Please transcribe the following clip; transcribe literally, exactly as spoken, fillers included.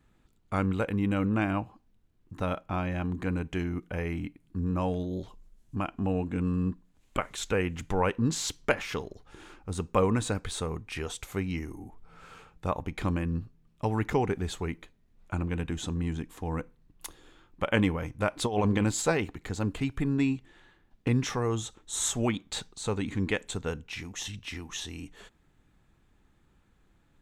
I'm letting you know now that I am going to do a Noel Matt Morgan Backstage Brighton special as a bonus episode just for you. That'll be coming. I'll record it this week and I'm going to do some music for it. But anyway, that's all I'm going to say because I'm keeping the intros sweet so that you can get to the juicy, juicy